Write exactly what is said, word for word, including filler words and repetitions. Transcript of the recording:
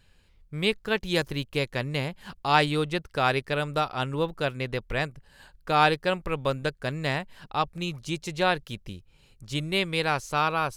में घटिया तरीके कन्नै आयोजत कार्यक्रम दा अनुभव करने दे परैंत्त कार्यक्रम प्रबंधक कन्नै अपनी जिच्च जाह्‌र कीती जि'न्नै मेरा सारा समां खराब कीता।